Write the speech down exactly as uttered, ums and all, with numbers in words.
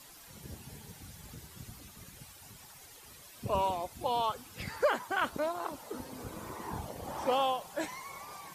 Oh, fuck. So...